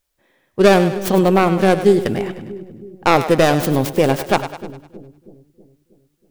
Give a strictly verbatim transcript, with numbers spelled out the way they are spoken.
Och den som de andra driver med. Alltid den som de spelar spratt.